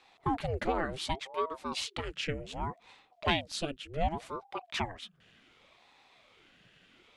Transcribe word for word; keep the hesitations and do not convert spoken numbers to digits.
who can carve such beautiful statues or paint such beautiful pictures.